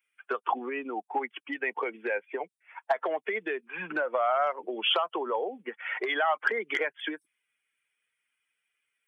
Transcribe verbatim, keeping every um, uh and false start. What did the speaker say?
de retrouver nos coéquipiers d'improvisation à compter de dix-neuf heures au Château L'Augue et l'entrée est gratuite.